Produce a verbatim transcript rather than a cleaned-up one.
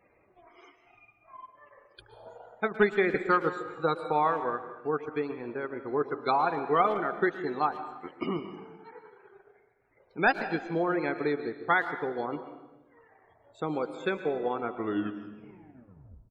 I've appreciated the service thus far. We're worshiping, endeavoring to worship God and grow in our Christian life. The message this morning, I believe, is a practical one, somewhat simple one, I believe.